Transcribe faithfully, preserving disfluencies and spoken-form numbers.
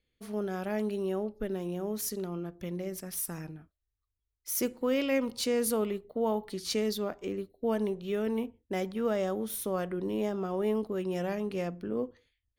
una rangi nyeupe na nyeusi na unapendeza sana. Siku ile mchezo ulikuwa ukichezwa ilikuwa ni jioni na jua ya uso wa dunia mawingu yenye rangi ya blue